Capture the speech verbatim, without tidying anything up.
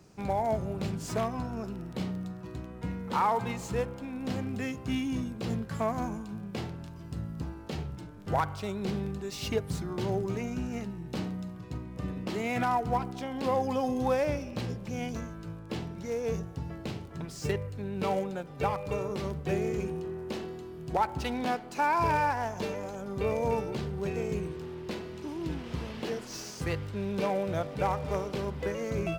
Morning sun, I'll be sitting when the evening comes, watching the ships roll in, and then I'll watch them roll away again. Yeah, I'm sitting on the dock of the bay, watching the tide roll away. Ooh, I'm just sitting on the dock of the bay,